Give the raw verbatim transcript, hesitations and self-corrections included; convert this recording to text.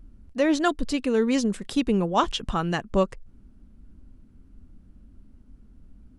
There is no particular reason for keeping a watch upon that book.